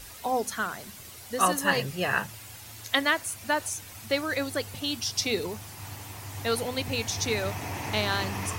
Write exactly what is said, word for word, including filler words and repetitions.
all time. This all is time, like, yeah. And that's, that's, they were, it was like page two. It was only page two. And